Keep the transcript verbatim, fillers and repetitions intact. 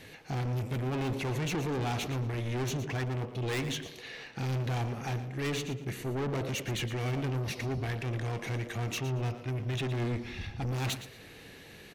Um, I've been one of the trophies over the last number of years and climbing up the leagues, and um, I'd raised it before about this piece of ground, and I was told by Donegal County Council that they would need to do a mass